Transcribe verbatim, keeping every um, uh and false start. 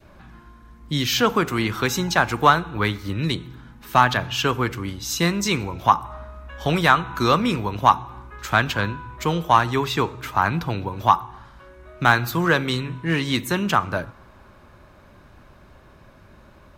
以社会主义核心价值观为引领，发展社会主义先进文化，弘扬革命文化，传承中华优秀传统文化，满足人民日益增长的